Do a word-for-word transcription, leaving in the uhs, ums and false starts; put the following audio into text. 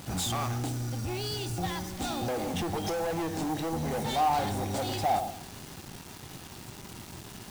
But the triple threat right here, two Jimmy, we have live at the top.